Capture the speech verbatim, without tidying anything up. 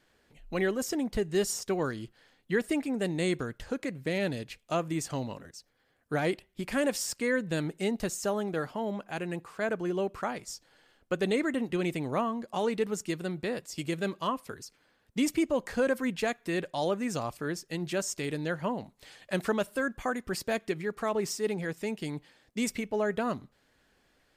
When you're listening to this story, you're thinking the neighbor took advantage of these homeowners, right? He kind of scared them into selling their home at an incredibly low price. But the neighbor didn't do anything wrong. All he did was give them bids. He gave them offers. These people could have rejected all of these offers and just stayed in their home. And from a third-party perspective, you're probably sitting here thinking, these people are dumb.